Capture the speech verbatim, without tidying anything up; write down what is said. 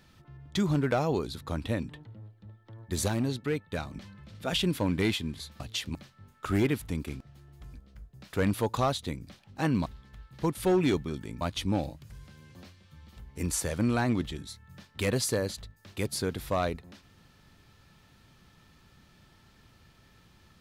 two hundred hours of content, designer's breakdown, fashion foundations, much more, creative thinking, trend forecasting, and much, portfolio building, much more. In seven languages, get assessed, get certified,